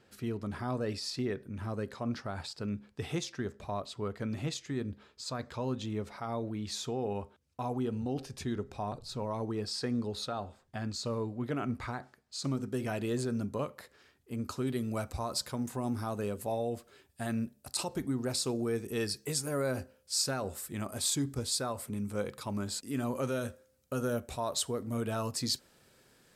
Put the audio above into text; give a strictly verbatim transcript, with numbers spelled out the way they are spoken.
field and how they see it and how they contrast, and the history of parts work and the history and psychology of how we saw, are we a multitude of parts or are we a single self? And so we're going to unpack some of the big ideas in the book, including where parts come from, how they evolve. And a topic we wrestle with is, is there a self, you know, a super self in inverted commas, you know, other, other parts work modalities.